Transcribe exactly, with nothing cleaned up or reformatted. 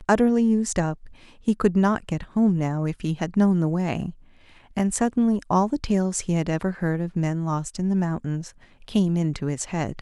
Utterly used up, he could not get home now if he had known the way, and suddenly all the tales he had ever heard of men lost in the mountains came into his head.